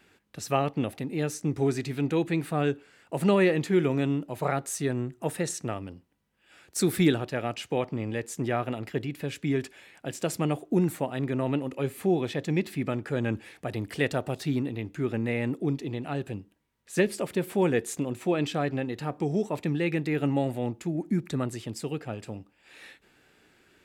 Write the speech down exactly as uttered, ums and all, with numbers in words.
Das Warten auf den ersten positiven Dopingfall, auf neue Enthüllungen, auf Razzien, auf Festnahmen. Zu viel hat der Radsport in den letzten Jahren an Kredit verspielt, als dass man noch unvoreingenommen und euphorisch hätte mitfiebern können bei den Kletterpartien in den Pyrenäen und in den Alpen. Selbst auf der vorletzten und vorentscheidenden Etappe hoch auf dem legendären Mont Ventoux übte man sich in Zurückhaltung.